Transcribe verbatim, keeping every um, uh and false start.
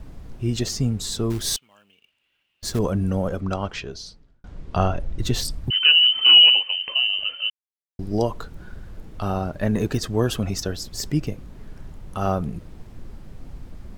He just seems so smarmy, so annoying, obnoxious. Uh, it just look, uh, and it gets worse when he starts speaking. Um,